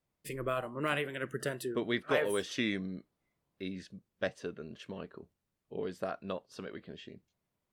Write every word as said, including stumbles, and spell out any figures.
anything about him. I'm not even going to pretend to. But we've got I've... to assume he's better than Schmeichel. Or is that not something we can assume?